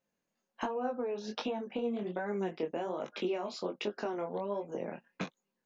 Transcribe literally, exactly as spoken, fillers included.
However, as the campaign in Burma developed, he also took on a role there.